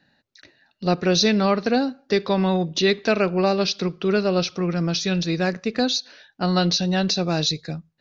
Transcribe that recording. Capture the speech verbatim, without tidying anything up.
La present ordre té com a objecte regular l'estructura de les programacions didàctiques en l'ensenyança bàsica.